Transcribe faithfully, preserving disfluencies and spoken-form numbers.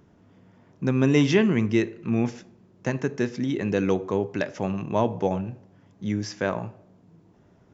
the Malaysian ringgit moved tentatively in the local platform while bond yields fell